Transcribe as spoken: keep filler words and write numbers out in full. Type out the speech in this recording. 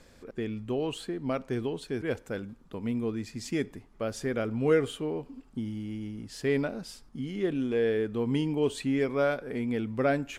Del doce, martes doce hasta el domingo diecisiete. Va a ser almuerzo y cenas, y el eh, domingo cierra en el brunch